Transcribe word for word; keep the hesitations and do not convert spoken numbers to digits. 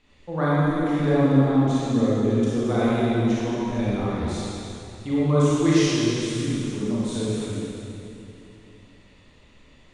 All right, moving quickly down the mountain road into the valley in which Granpere lies. You almost wish that it was beautiful and not so free.